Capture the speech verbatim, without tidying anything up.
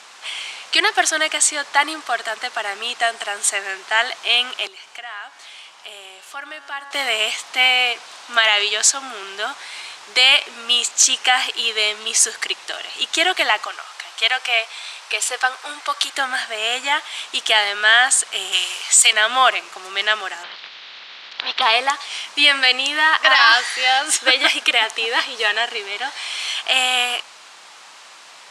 que una persona que ha sido tan importante para mí, tan trascendental en el Scrap, eh, forme parte de este maravilloso mundo de mis chicas y de mis suscriptores. Y quiero que la conozcan, quiero que, que sepan un poquito más de ella y que además eh, se enamoren como me he enamorado. Micaela, bienvenida. Gracias. A Bellas y Creativas y Joana Rivero. Eh,